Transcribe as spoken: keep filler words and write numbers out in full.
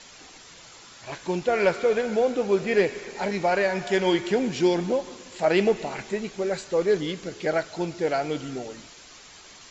Raccontare la storia del mondo vuol dire arrivare anche a noi, che un giorno faremo parte di quella storia lì perché racconteranno di noi.